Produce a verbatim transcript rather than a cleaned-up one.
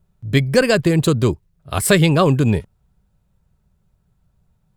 బిగ్గరగా తేన్చోద్దు. అసహ్యంగా ఉంటుంది.